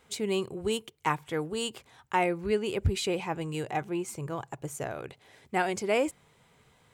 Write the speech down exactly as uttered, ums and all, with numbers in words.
tuning week after week. I really appreciate having you every single episode. Now, in today's